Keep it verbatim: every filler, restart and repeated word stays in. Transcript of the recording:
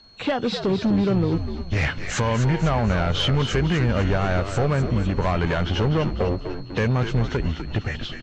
Her der står, du lytter med. Ja, for mit navn er Simon Fendinge, og jeg er formand i Liberal Alliances Ungdom og Danmarksmester i debat.